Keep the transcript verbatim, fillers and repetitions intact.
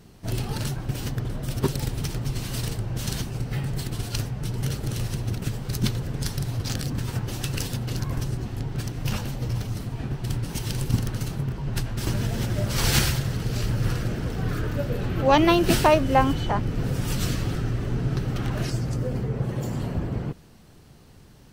one ninety-five lang siya.